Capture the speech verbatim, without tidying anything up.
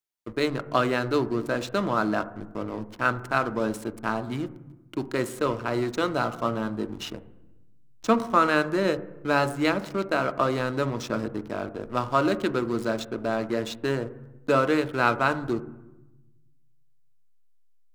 بین آینده و گذشته معلق میکنه و کمتر باعث تعلیق تو قصه و هیجان در خواننده میشه، چون خواننده وضعیت رو در آینده مشاهده کرده و حالا که به گذشته برگشته داره روند و